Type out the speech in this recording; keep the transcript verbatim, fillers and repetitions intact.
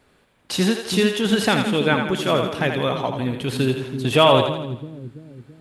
其实其实就是像你说的这样，不需要有太多的好朋友，就是只需要